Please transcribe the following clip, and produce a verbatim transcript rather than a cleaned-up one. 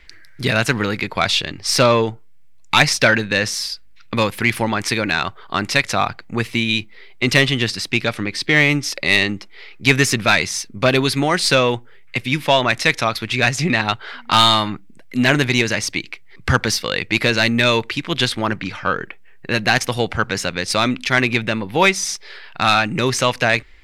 Yeah, that's a really good question. So I started this about three, four months ago now on TikTok with the intention just to speak up from experience and give this advice. But it was more so, if you follow my TikToks, which you guys do now, um, none of the videos I speak purposefully, because I know people just want to be heard. That's the whole purpose of it. So I'm trying to give them a voice, uh, no self-diagnosis.